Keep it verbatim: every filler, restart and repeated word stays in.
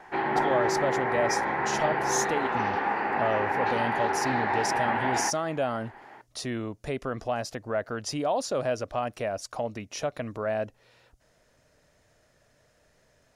to our special guest, Chuck Staton of a band called Senior Discount. He is signed on to Paper and Plastic Records. He also has a podcast called the Chuck and Brad